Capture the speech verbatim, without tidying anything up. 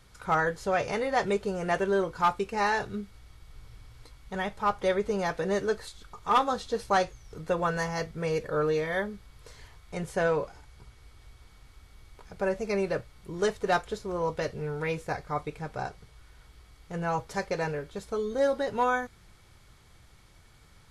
card. So I ended up making another little coffee cap, and I popped everything up, and it looks almost just like the one that I had made earlier. And so, but I think I need to lift it up just a little bit and raise that coffee cup up, and then I'll tuck it under just a little bit more.